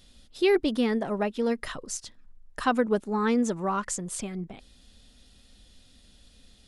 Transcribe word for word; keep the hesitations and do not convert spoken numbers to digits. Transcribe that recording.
Here began the irregular coast, covered with lines of rocks and sandbanks.